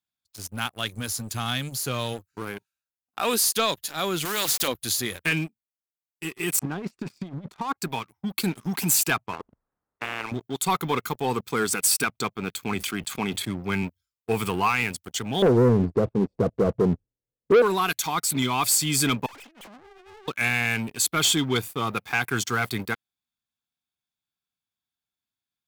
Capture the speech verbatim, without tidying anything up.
does not like missing time. So right. I was stoked. I was real stoked to see it. And it's nice to see. We talked about who can who can step up. And we'll, we'll talk about a couple other players that stepped up in the twenty-three twenty-two win over the Lions. But Jamal Williams definitely stepped up. And there were a lot of talks in the offseason about, and especially with uh, the Packers drafting